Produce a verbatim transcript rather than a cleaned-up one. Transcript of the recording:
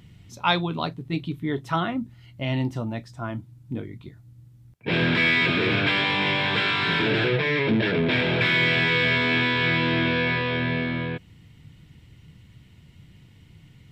So I would like to thank you for your time, and until next time, know your gear.